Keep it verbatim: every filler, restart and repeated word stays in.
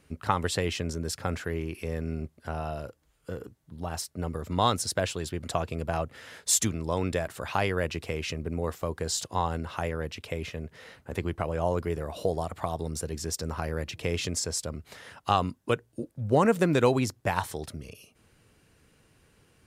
conversations in this country in uh, the last number of months, especially as we've been talking about student loan debt for higher education, been more focused on higher education. I think we probably all agree there are a whole lot of problems that exist in the higher education system. Um, but one of them that always baffled me